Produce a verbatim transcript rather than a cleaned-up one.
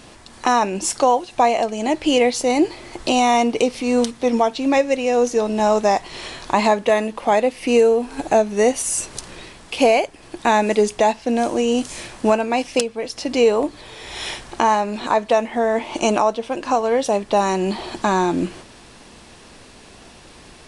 um, sculpt by Alina Peterson. And if you've been watching my videos, you'll know that I have done quite a few of this kit. Um, it is definitely one of my favorites to do. Um, I've done her in all different colors. I've done um,